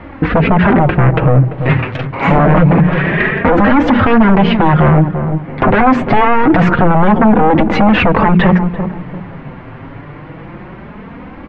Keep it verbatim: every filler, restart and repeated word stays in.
für viel Verantwortung. Unsere erste Frage an dich wäre, wann ist dir Diskriminierung im medizinischen Kontext